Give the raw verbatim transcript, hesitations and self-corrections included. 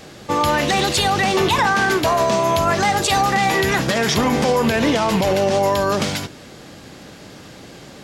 Little children, get on board, little children. There's room for many a more.